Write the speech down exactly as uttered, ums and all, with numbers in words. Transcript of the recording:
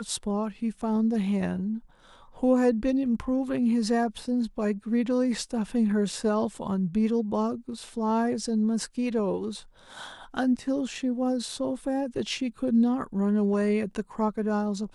spot he found the hen, who had been improving his absence by greedily stuffing herself on beetle-bugs, flies, and mosquitoes, until she was so fat that she could not run away at the crocodile's